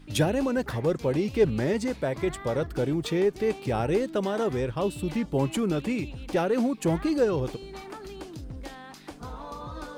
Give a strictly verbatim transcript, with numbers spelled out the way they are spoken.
જ્યારે મને ખબર પડી કે મેં જે પેકેજ પરત કર્યું છે તે ક્યારેય તમારા વેરહાઉસ સુધી પહોંચ્યું નથી, ત્યારે હું ચોંકી ગયો હતો.